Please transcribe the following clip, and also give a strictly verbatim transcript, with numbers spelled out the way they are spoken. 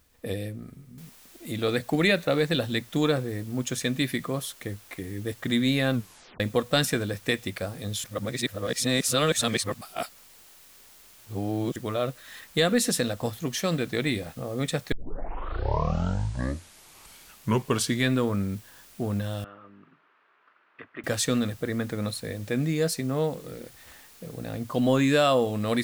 Eh, y lo descubrí a través de las lecturas de muchos científicos que, que describían la importancia de la estética en su particular y a veces en la construcción de teorías, ¿no? Hay muchas teorías, ¿no? persiguiendo un, una explicación de un experimento que no se entendía, sino eh, una incomodidad o un horizonte